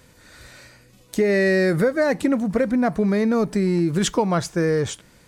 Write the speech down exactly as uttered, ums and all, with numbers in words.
Και βέβαια εκείνο που πρέπει να πούμε είναι ότι βρισκόμαστε